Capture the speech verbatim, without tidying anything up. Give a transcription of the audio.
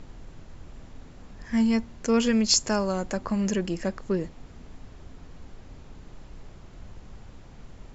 а я тоже мечтала о таком друге как вы